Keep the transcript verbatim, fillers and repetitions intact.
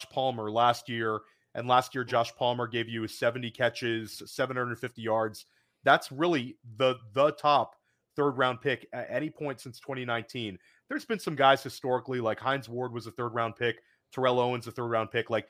Palmer last year, and last year Josh Palmer gave you seventy catches, seven hundred fifty yards. That's really the the top third round pick at any point since twenty nineteen. There's been some guys historically, like Hines Ward was a third round pick, Terrell Owens a third round pick. Like